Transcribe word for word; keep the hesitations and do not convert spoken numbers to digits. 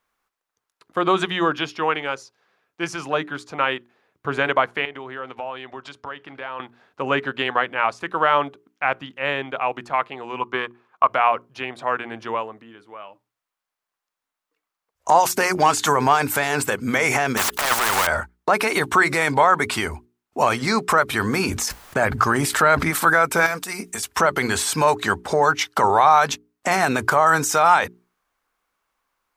For those of you who are just joining us, this is Lakers Tonight, presented by FanDuel here on The Volume. We're just breaking down the Laker game right now. Stick around at the end. I'll be talking a little bit about James Harden and Joel Embiid as well. Allstate wants to remind fans that mayhem is everywhere, like at your pregame barbecue. While you prep your meats, that grease trap you forgot to empty is prepping to smoke your porch, garage, and the car inside.